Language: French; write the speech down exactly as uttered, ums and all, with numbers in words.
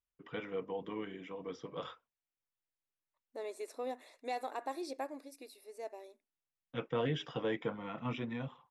Après, je vais à Bordeaux et je repasse au bar. Non, mais c'est trop bien. Mais attends, à Paris, j'ai pas compris ce que tu faisais à Paris. À Paris, je travaille comme euh, ingénieur.